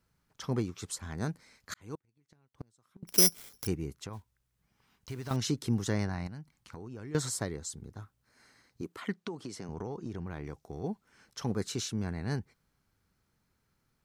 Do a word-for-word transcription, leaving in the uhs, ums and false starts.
천구백육십사 년 가요 백일장을 통해서 함께 데뷔했죠. 데뷔 당시 김부자의 나이는 겨우 열여섯 살이었습니다. 이 팔도 기생으로 이름을 알렸고 천구백칠십 년에는